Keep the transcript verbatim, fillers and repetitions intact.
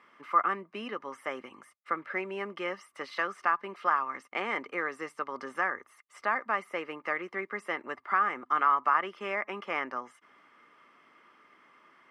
For unbeatable savings, from premium gifts to show-stopping flowers and irresistible desserts, start by saving thirty-three percent with Prime on all body care and candles.